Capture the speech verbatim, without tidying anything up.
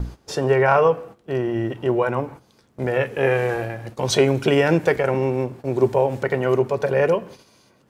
Se han llegado y, y bueno, me eh, conseguí un cliente que era un, un, grupo, un pequeño grupo hotelero